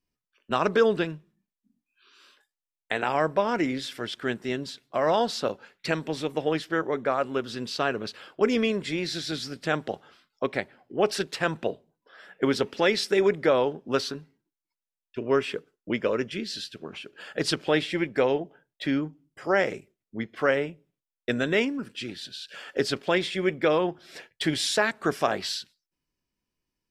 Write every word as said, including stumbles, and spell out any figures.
not a building. And our bodies, First Corinthians, are also temples of the Holy Spirit where God lives inside of us. What do you mean Jesus is the temple? Okay, what's a temple? It was a place they would go, listen, to worship. We go to Jesus to worship. It's a place you would go to pray. We pray in the name of Jesus. It's a place you would go to sacrifice.